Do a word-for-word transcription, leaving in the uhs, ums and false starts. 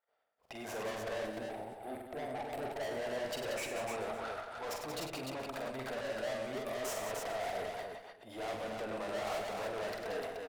ती जबाबदारी उपभोक्त्याची असल्यामुळं वस्तूची किंमत कमी करायला मी असमर्थ आहे. याबद्दल मला अभिमान वाटतंय.